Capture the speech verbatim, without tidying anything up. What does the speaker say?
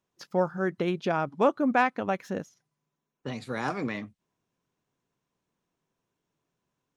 for her day job. Welcome back, Alexis. Thanks for having me.